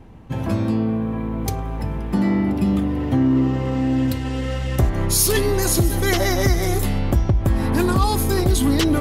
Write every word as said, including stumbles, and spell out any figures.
Sing this in faith, and all things we know.